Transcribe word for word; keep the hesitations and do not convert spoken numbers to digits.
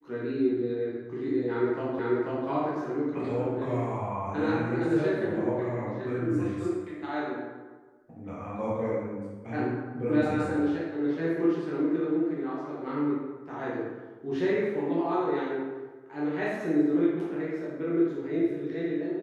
دي ل كل يعني توق يعني توقعاتك سيراميكا المرّة الجاية؟ أتوقع أنا الأهلي أنا يكسب، شايف إن ممكن وأتوقع شايف إن بيراميدز الماتش ده يكسب. ممكن تعادل. لا، أنا أتوقع أ الأهلي بيراميدز لا يكسب. أنا شا أنا شايف ماتش سيراميكا ده ممكن يعصلج معاهم التعادل، وشايف والله أعلم يعني أنا حاسس إن الزمالك بكرة هيكسب بيراميدز وهينزل غالي الأوي.